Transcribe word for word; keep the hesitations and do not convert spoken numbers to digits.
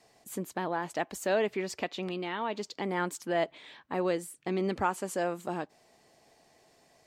Since my last episode, if you're just catching me now, I just announced that I was, I'm in the process of uh,